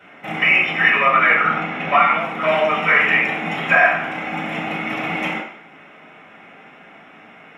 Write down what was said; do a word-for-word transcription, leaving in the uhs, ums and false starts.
Main Street Eliminator. Final call to staging. Staff.